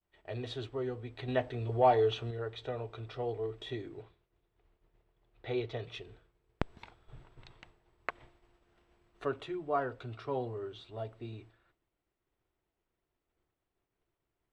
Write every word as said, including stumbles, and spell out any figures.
And this is where you'll be connecting the wires from your external controller to. Pay attention. For two-wire controllers like the